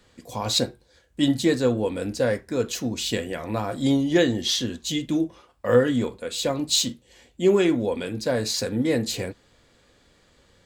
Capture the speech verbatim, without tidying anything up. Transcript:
夸胜，并借着我们在各处显扬那因认识基督而有的香气，因为我们在神面前